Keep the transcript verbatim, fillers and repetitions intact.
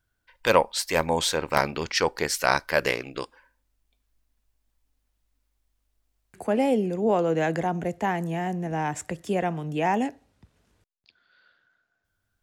Però stiamo osservando ciò che sta accadendo. Qual è il ruolo della Gran Bretagna nella scacchiera mondiale?